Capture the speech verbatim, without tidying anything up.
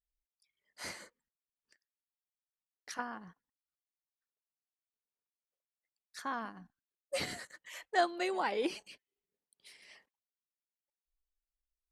ค่ะค่ะเริ่มไม่ไหว